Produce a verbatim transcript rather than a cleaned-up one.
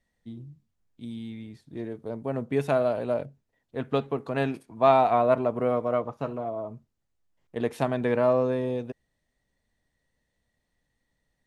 y, y, eh, bueno, empieza la- la- el plot por- con él, va a dar la prueba para pasar la- el examen de grado de,